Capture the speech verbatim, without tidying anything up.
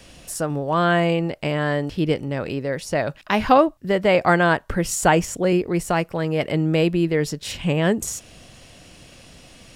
some wine, and he didn't know either. So I hope that they are not precisely recycling it, and maybe there's a chance